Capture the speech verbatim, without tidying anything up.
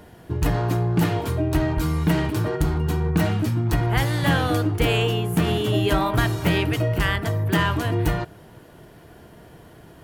Hello, Daisy, you're my favorite kind of flower.